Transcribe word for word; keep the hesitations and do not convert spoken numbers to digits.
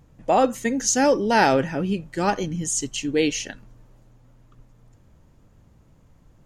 Bob thinks out loud how he got in his situation.